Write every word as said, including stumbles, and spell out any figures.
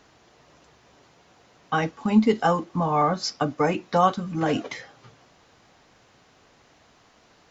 I pointed out Mars, a bright dot of light.